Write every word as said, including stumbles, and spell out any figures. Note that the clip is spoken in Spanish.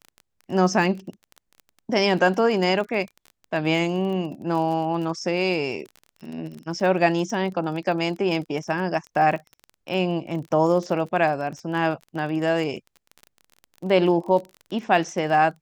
No saben, tenían tanto dinero que también no, no se, mm, no se organizan económicamente y empiezan a gastar en, en todo solo para darse una, una vida de, de lujo y falsedad